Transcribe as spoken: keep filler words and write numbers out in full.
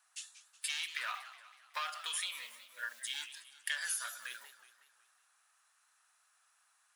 ਕੀ ਪਿਆਰ, ਪਰ ਤੁਸੀਂ ਮੈਨੂੰ ਰਣਜੀਤ ਕਹਿ ਸਕਦੇ ਹੋ।